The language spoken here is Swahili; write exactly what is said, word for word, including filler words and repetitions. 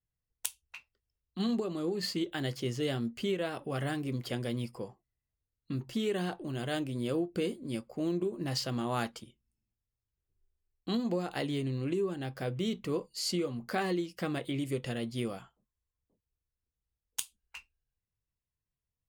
Mbwa mweusi anachezea mpira wa rangi mchanganyiko. Mpira una rangi nyeupe, nyekundu na samawati. Mbwa aliyenunuliwa na Kabito sio mkali kama ilivyotarajiwa.